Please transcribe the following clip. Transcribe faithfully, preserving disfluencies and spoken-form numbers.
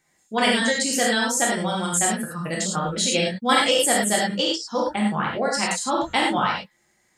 one eight hundred, two seven zero, seven one one seven for confidential help in Michigan, one eight seven seven eight, HOPE N Y, or text HOPE N Y